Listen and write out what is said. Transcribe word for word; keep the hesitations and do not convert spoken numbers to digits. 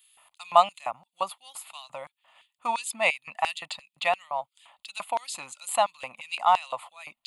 Among them was Wolfe's father, who was made an adjutant general to the forces assembling in the Isle of Wight.